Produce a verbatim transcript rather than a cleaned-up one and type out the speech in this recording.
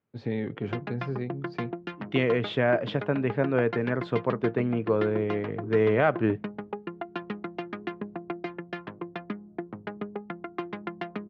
Sí, que yo piense, sí, sí. Tie- ya, ya están dejando de tener soporte técnico de, de Apple.